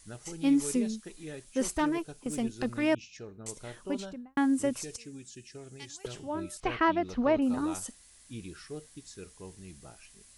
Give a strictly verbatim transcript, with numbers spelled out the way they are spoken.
In C, the stomach is an agreeable which demands its which wants to have its wedding also.